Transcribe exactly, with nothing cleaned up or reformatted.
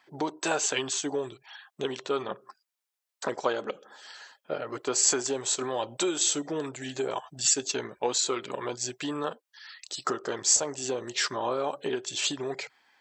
Bottas à une seconde d'Hamilton, incroyable. Euh, Bottas seizième seulement à deux secondes du leader, dix-septième Russell devant Mazepin, qui colle quand même cinq dixièmes à Mick Schumacher, et Latifi donc